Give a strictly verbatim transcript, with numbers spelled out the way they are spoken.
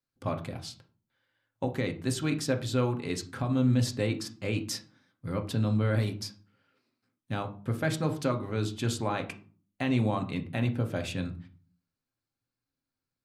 podcast. Okay, this week's episode is Common Mistakes eight. We're up to number eight. Now, professional photographers, just like anyone in any profession,